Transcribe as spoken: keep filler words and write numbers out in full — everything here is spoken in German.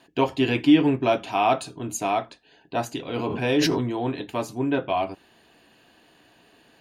Doch die Regierung bleibt hart und sagt, dass die Europäische Union etwas Wunderbares ist.